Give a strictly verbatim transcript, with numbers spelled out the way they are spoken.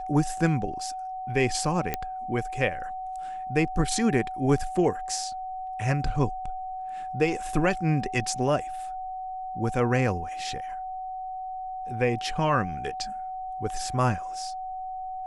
with thimbles. They sought it with care. They pursued it with forks and hope. They threatened its life with a railway share. They charmed it with smiles